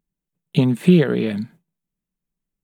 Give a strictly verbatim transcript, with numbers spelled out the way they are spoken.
inferior.